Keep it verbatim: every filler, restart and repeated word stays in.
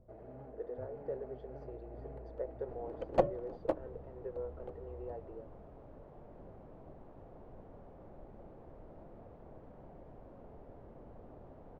The derived television series Inspector Morse, Lewis and Endeavour continue the idea.